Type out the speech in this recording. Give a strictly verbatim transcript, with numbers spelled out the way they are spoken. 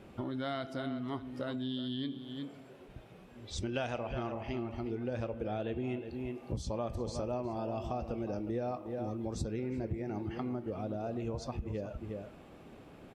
هداة مهتدين. بسم الله الرحمن الرحيم. الحمد لله رب العالمين، والصلاة والسلام على خاتم الأنبياء والمرسلين نبينا محمد وعلى آله وصحبه